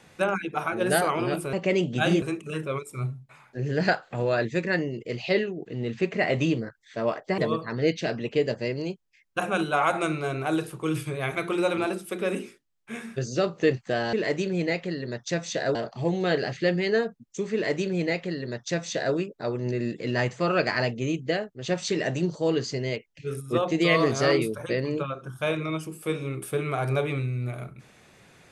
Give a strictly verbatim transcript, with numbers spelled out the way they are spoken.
ده هيبقى حاجه لسه لا معموله من لا سنه. كانت ايوه جديدة. سنتين ثلاثه مثلا. لا هو الفكرة ان الحلو ان الفكرة قديمة فوقتها ما اه اتعملتش قبل كده، فاهمني؟ ده احنا اللي قعدنا ن- نقلد في كل يعني احنا كل ده اللي بنقلد في الفكره دي. بالظبط. انت القديم هناك اللي ما اتشافش قوي، هما الافلام هنا تشوف القديم هناك اللي ما اتشافش قوي، او ان ال- اللي هيتفرج على الجديد ده ما شافش القديم خالص هناك ويبتدي بالظبط اه، يعمل يعني انا زيه، مستحيل كنت فاهمني؟ اتخيل ان انا اشوف فيلم فيلم اجنبي من